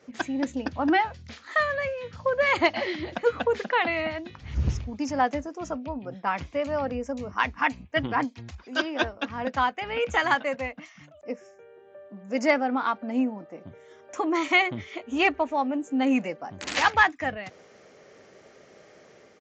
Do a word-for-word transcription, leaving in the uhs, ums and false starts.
Seriously. और मैं नहीं खुद है खुद खड़े हैं। स्कूटी चलाते थे तो सबको डांटते हुए और ये सब हट हट हट ये हड़काते हुए ही चलाते थे। इफ विजय वर्मा आप नहीं होते तो मैं ये परफॉर्मेंस नहीं दे पाती। क्या बात कर रहे हैं।